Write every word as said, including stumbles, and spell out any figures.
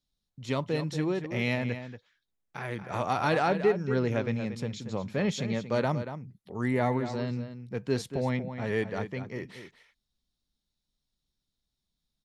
jump, jump into, into it, and, and I, I, I, I, I didn't really have any intentions on finishing it, but I'm, but I'm three hours in at this point. I, I think it,